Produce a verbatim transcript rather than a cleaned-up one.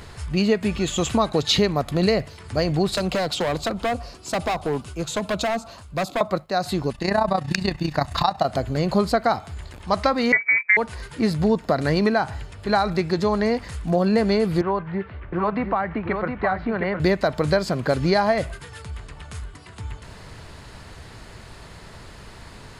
BJP की सुषमा को छह मत मिले। वहीं बूथ संख्या एक सौ अड़सठ पर सपा को एक सौ पचास, बसपा प्रत्याशी को तेरह व बीजेपी का खाता तक नहीं खुल सका, मतलब ये वोट इस बूथ पर नहीं मिला। फिलहाल दिग्गजों ने मोहल्ले में विरोधी विरोधी पार्टी के प्रत्याशियों ने बेहतर प्रदर्शन कर दिया है।